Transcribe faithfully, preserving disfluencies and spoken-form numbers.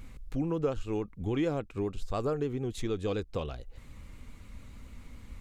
Purnadas road, Gariahat road, southern Avenue ছিল জলের তলায়।